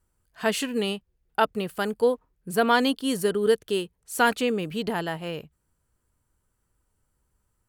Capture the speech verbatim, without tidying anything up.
حشر نے اپنے فن کو زمانے کی ضرورت کے سانچے میں بھی ڈھالا ہے ۔